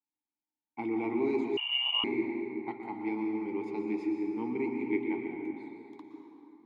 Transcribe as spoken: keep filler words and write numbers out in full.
A lo largo de su historia ha cambiado numerosas veces de nombre y reglamentos.